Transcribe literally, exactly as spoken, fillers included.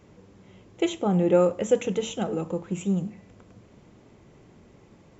Fishball noodle is a traditional local cuisine